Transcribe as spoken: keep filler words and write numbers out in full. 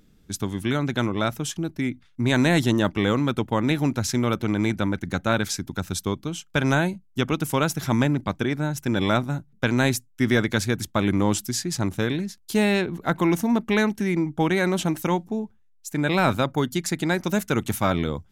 στο βιβλίο, αν δεν κάνω λάθος, είναι ότι μια νέα γενιά πλέον, με το που ανοίγουν τα σύνορα του ενενήντα με την κατάρρευση του καθεστώτος, περνάει για πρώτη φορά στη χαμένη πατρίδα, στην Ελλάδα, περνάει στη διαδικασία της παλινόστησης, αν θέλεις, και ακολουθούμε πλέον την πορεία ενός ανθρώπου στην Ελλάδα, που εκεί ξεκινάει το δεύτερο κεφάλαιο